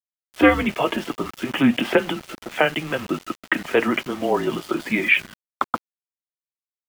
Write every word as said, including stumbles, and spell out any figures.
Ceremony participants include descendants of the founding members of the Confederate Memorial Association.